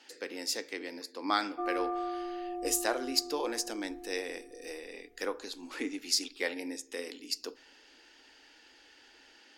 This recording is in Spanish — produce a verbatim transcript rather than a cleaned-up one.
experiencia que vienes tomando, pero estar listo, honestamente, eh, creo que es muy difícil que alguien esté listo.